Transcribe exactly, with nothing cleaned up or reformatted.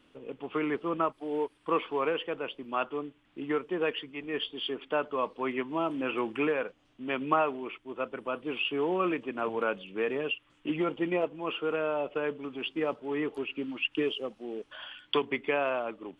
επωφεληθούν από προσφορές καταστημάτων. Η γιορτή θα ξεκινήσει στις επτά το απόγευμα με ζογκλέρ, με μάγους που θα περπατήσουν σε όλη την αγορά της Βέρειας. Η γιορτινή ατμόσφαιρα θα εμπλουτιστεί από ήχους και μουσικές από τοπικά γκρουπ.